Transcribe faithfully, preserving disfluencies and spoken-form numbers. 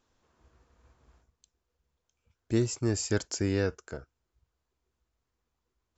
песня сердцеедка